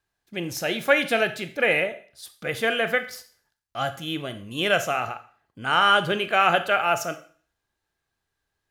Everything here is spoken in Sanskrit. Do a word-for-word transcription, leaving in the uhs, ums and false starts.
अस्मिन् सैफै चलच्चित्रे स्पेशल् एफ़ेक्ट्स् अतीव नीरसाः, नाधुनिकाः च आसन्।